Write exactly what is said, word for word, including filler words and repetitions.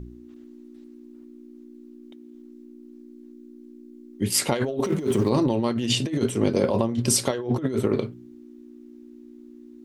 Skywalker götürdü lan. Normal bir işi de götürmedi. Adam gitti Skywalker götürdü.